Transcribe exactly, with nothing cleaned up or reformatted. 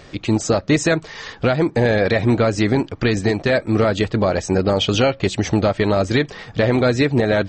İkinci saatda isə Rahim, e, Rəhim Qaziyevin prezidentə müraciəti barəsində danışacaq. Keçmiş Müdafiə Naziri Rəhim Qaziyev nələr